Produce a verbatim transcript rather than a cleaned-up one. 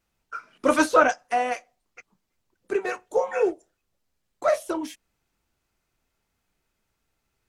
Professora, é, primeiro, como, quais são os